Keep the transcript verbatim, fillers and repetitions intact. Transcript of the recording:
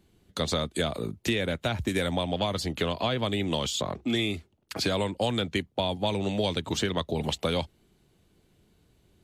ja tiede, tähtitieden maailma varsinkin on aivan innoissaan. Niin. Siellä on onnentippaa valunut muualta kuin silmäkulmasta jo